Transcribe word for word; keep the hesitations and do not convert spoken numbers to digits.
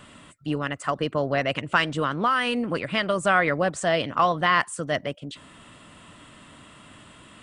If you want to tell people where they can find you online, what your handles are, your website, and all of that so that they can